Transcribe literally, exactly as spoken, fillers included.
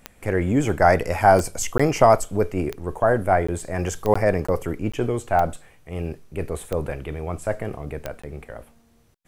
Educator user guide. It has screenshots with the required values, and just go ahead and go through each of those tabs and get those filled in. Give me one second, I'll get that taken care of.